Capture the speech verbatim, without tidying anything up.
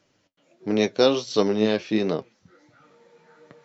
Мне кажется, мне Афина.